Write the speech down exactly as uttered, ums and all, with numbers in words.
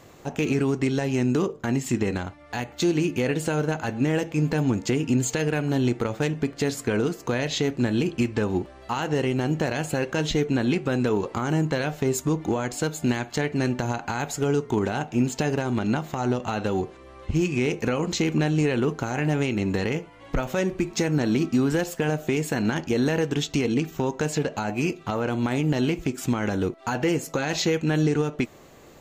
ಯಾಕೆ ಇರುವುದಿಲ್ಲ ಎಂದು ಅನಿಸಿದೆನಾ? ಆಕ್ಚುಲಿ ಎರಡ್ ಸಾವಿರದ ಹದಿನೇಳಕ್ಕಿಂತ ಮುಂಚೆ ಇನ್ಸ್ಟಾಗ್ರಾಮ್ ನಲ್ಲಿ ಪ್ರೊಫೈಲ್ ಪಿಕ್ಚರ್ಸ್ ಗಳು ಸ್ಕ್ವೇರ್ ಶೇಪ್ ನಲ್ಲಿ ಇದ್ದವು, ಆದರೆ ನಂತರ ಸರ್ಕಲ್ ಶೇಪ್ ನಲ್ಲಿ ಬಂದವು. ಆನಂತರ ಫೇಸ್ಬುಕ್, ವಾಟ್ಸ್ಆಪ್, ಸ್ನ್ಯಾಪ್ಚಾಟ್ ನಂತಹ ಆಪ್ಸ್ ಗಳು ಕೂಡ ಇನ್ಸ್ಟಾಗ್ರಾಮ್ ಅನ್ನ ಫಾಲೋ ಆದವು. ಹೀಗೆ ರೌಂಡ್ ಶೇಪ್ ನಲ್ಲಿರಲು ಕಾರಣವೇನೆಂದರೆ ಪ್ರೊಫೈಲ್ ಪಿಕ್ಚರ್ ನಲ್ಲಿ ಯೂಸರ್ಸ್ ಗಳ ಫೇಸ್ ಅನ್ನ ಎಲ್ಲರ ದೃಷ್ಟಿಯಲ್ಲಿ ಫೋಕಸ್ಡ್ ಆಗಿ ಅವರ ಮೈಂಡ್ ನಲ್ಲಿ ಫಿಕ್ಸ್ ಮಾಡಲು. ಅದೇ ಸ್ಕ್ವೇರ್ ಶೇಪ್ ನಲ್ಲಿರುವ